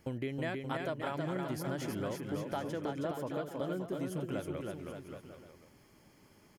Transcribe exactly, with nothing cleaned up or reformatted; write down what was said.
दिंड्याक आतां ब्राह्मण दिसनाशिल्लो, पूण ताचे बदला फकत अनंत दिसूंक लागलो.